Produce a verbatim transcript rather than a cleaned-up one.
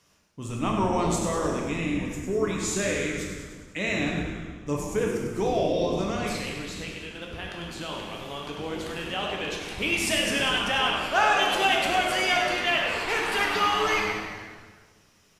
was the number one starter of the game with forty saves and the fifth goal of the night. Sabres take it into the Penguin zone. Run along the boards for Nedeljkovic. He sends it on down. On its way towards the empty net. It's their goalie.